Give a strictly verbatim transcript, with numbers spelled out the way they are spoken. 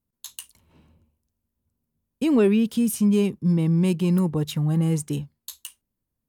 Ị nwere ike itinye mmemme gị n'ụbọchị Wenesde.